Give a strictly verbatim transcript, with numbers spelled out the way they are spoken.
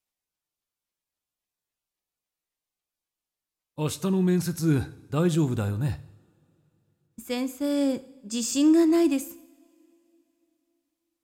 明日の面接大丈夫だよね？先生、自信がないです。